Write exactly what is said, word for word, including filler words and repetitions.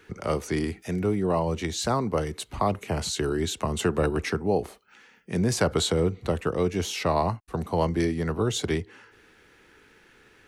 of the Endourology Soundbites podcast series sponsored by Richard Wolf. In this episode, Doctor Ojas Shah from Columbia University